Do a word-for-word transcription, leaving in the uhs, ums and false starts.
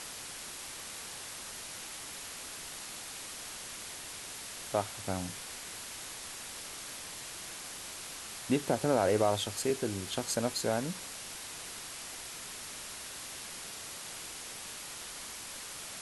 صح، فاهم. دي بتعتمد على ايه بقى، على شخصية الشخص نفسه يعني؟